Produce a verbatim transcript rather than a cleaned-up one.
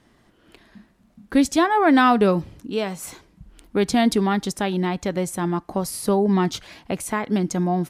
Cristiano Ronaldo, yes, returned to Manchester United this summer caused so much excitement among